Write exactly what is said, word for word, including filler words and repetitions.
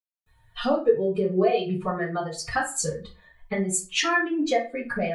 Hope it will give way before my mother's custard, and this charming Geoffrey Crayon